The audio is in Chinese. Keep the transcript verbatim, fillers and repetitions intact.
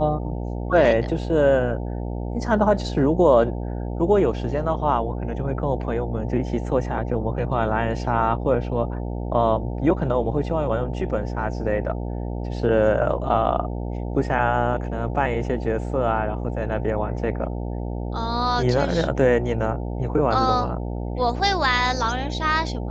对，就是经常的话，就是如果如果有时间的话，我可能就会跟我朋友们就一起凑下，就我们可以玩狼人杀，或者说，呃，有可能我们会去外面玩那种剧本杀之类的，就是呃，互相可能扮演一些角色啊，然后在那边玩这个。哦，你呢？确实，对你呢？你会玩这种吗？嗯，我会玩狼人杀什么。